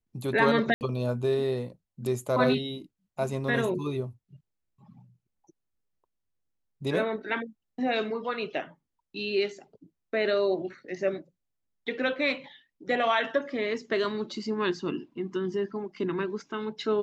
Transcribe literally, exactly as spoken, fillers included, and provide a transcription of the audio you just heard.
Yo La tuve la montaña, oportunidad de, de estar bonita, ahí haciendo un pero estudio. la, Dime. mon- la montaña se ve muy bonita. Y es, pero uf, esa- yo creo que de lo alto que es, pega muchísimo el sol. Entonces, como que no me gusta mucho